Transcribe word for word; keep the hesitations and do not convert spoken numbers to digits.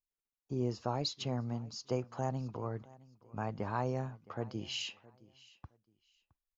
He is Vice Chairman, State Planning Board, Madhya Pradesh.